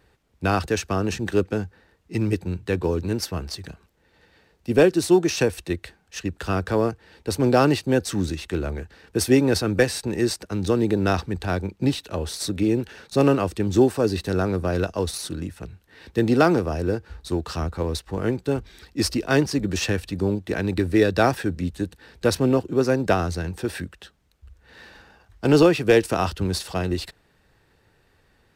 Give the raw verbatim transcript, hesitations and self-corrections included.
nach der spanischen Grippe inmitten der goldenen Zwanziger. Die Welt ist so geschäftig, schrieb Krakauer, dass man gar nicht mehr zu sich gelange, weswegen es am besten ist, an sonnigen Nachmittagen nicht auszugehen, sondern auf dem Sofa sich der Langeweile auszuliefern. Denn die Langeweile, so Krakauers Pointe, ist die einzige Beschäftigung, die eine Gewähr dafür bietet, dass man noch über sein Dasein verfügt. Eine solche Weltverachtung ist freilich